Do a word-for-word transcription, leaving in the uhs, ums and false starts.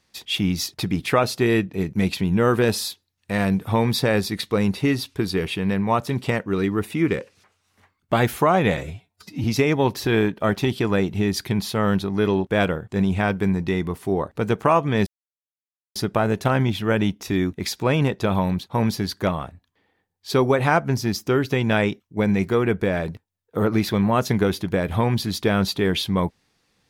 She's to be trusted. It makes me nervous. And Holmes has explained his position, and Watson can't really refute it. By Friday, he's able to articulate his concerns a little better than he had been the day before. But the problem is that by the time he's ready to explain it to Holmes, Holmes is gone. So what happens is Thursday night when they go to bed, or at least when Watson goes to bed, Holmes is downstairs smoking.